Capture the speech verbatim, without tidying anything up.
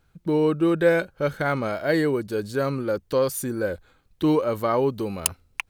kplɔ wo ɖo ɖe xexea me, eye wòdzedzem le tɔ si le to eveawo dome.